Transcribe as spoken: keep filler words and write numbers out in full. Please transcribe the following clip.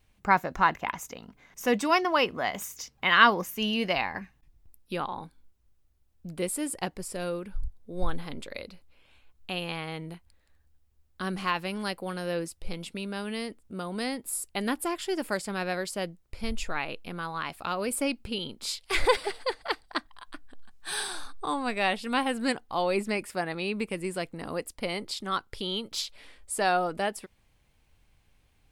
Profit Podcasting. So join the wait list, and I will see you there. Y'all, this is episode one hundred, and I'm having like one of those pinch me moment, moments, and that's actually the first time I've ever said pinch right in my life. I always say pinch. Oh my gosh, and my husband always makes fun of me because he's like, no, it's pinch, not pinch. So that's